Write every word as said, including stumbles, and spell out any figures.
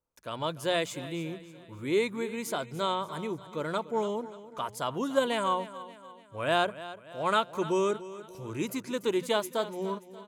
बांदकामाक जाय आशिल्लीं वेगवेगळीं साधनां आनी उपकरणां पळोवन काचाबूल जालें हांव. म्हळ्यार कोणाक खबर खरींच इतले तरेचीं आसतात म्हूण!